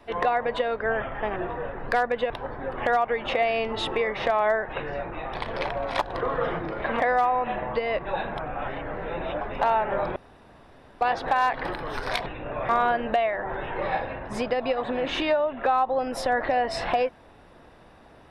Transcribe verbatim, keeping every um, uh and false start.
Garbage Ogre, and Garbage Ogre, Heraldry Chain, Spear Shark, Heraldic, um, last pack, Han Bear, Z W Ultimate Shield, Goblin Circus, Hate.